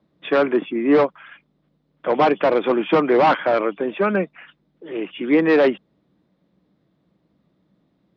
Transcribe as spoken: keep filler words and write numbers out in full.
decidió tomar esta resolución de baja de retenciones, eh, si bien era